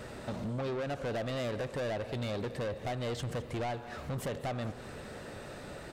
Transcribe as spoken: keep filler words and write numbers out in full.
muy buenos, pero también en el resto de la región y en el resto de España. Es un festival, un certamen